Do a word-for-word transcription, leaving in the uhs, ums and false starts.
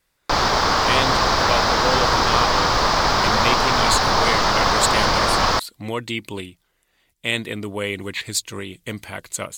and about the role of the novel in making us aware and understand ourselves more deeply, and in the way in which history impacts us.